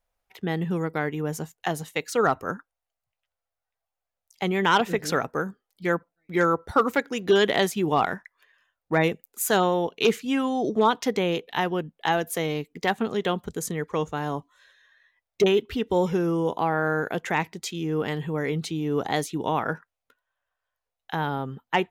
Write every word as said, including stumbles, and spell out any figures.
men who regard you as a as a fixer-upper. And you're not a mm-hmm. fixer-upper. You're you're perfectly good as you are, right? So if you want to date, I would I would say definitely don't put this in your profile. Date people who are attracted to you and who are into you as you are. Um, I